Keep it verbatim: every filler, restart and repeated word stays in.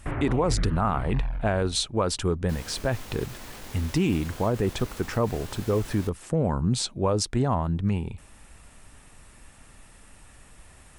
It was denied, as was to have been expected. Indeed, why they took the trouble to go through the forms was beyond me.